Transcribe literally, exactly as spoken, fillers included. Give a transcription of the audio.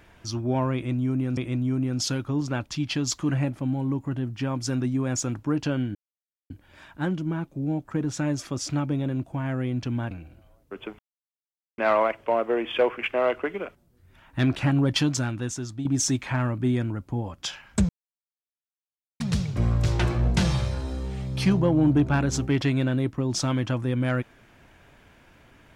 There's worry in union, in union circles that teachers could head for more lucrative jobs in the U S and Britain. And Mark Waugh criticised for snubbing an inquiry into Madden. It's a narrow act by a very selfish, narrow cricketer. I'm Ken Richards, and this is B B C Caribbean Report. Cuba won't be participating in an April summit of the American